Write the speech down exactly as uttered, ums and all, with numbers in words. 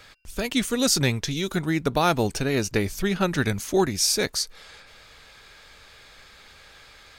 Thank you for listening to You Can Read the Bible. Today is day three hundred forty-six.